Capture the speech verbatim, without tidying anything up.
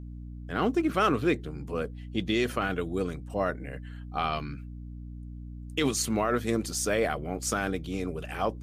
And I don't think he found a victim, but he did find a willing partner. Um, it was smart of him to say, I won't sign again without